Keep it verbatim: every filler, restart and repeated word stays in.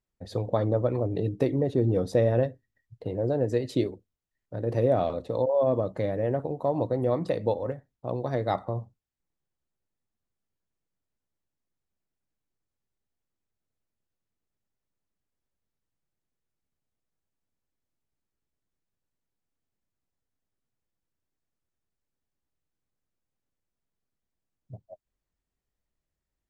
Xung quanh nó vẫn còn yên tĩnh, nó chưa nhiều xe đấy, thì nó rất là dễ chịu. Và tôi thấy ở chỗ bờ kè đấy nó cũng có một cái nhóm chạy bộ đấy, ông có hay gặp không?